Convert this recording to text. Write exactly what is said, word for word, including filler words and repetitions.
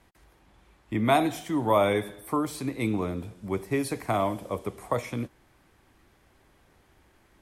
He managed to arrive first in England with his account of the Prussian